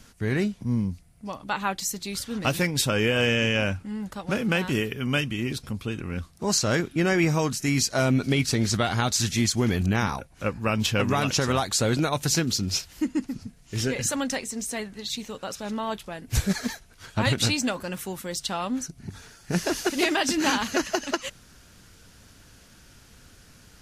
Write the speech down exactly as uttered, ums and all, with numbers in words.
Really? Mm. What, about how to seduce women? I think so, yeah, yeah, yeah. Mm, can't maybe maybe it, maybe it is completely real. Also, you know he holds these um, meetings about how to seduce women now. At Rancho At Rancho Relaxo. Relaxo, isn't that off The Simpsons? Is it? Yeah, someone texted in to say that she thought that's where Marge went. I, I hope she's not going to fall for his charms. Can you imagine that?